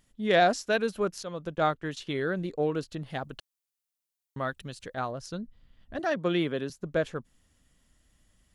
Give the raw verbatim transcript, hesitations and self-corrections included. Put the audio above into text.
Yes, that is what some of the doctors here in the oldest inhabitant remarked, Mister Allison, and I believe it is the better